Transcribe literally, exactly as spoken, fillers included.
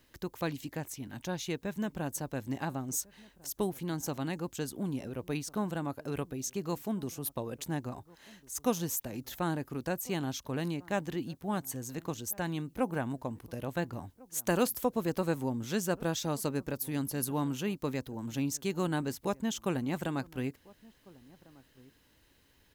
To kwalifikacje na czasie, pewna praca, pewny awans, współfinansowanego przez Unię Europejską w ramach Europejskiego Funduszu Społecznego. Skorzystaj, trwa rekrutacja na szkolenie kadry i płace z wykorzystaniem programu komputerowego. Starostwo Powiatowe w Łomży zaprasza osoby pracujące z Łomży i powiatu łomżyńskiego na bezpłatne szkolenia w ramach projektu